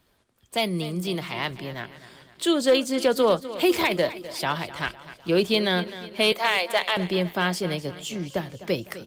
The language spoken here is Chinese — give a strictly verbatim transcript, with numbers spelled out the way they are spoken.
在宁静的海岸边啊，住着一只叫做黑泰的小海獭。有一天呢，黑泰在岸边发现了一个巨大的贝壳，